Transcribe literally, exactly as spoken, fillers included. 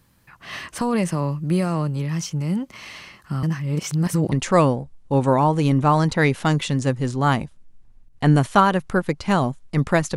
서울에서 미화원 일 하시는 control over all the involuntary functions of his life, and the thought of perfect health impressed